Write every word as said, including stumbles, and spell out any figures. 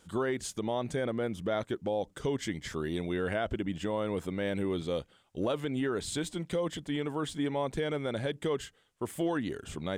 greats the Montana men's basketball coaching tree, and we are happy to be joined with a man who was a eleven-year assistant coach at the University of Montana and then a head coach for four years, from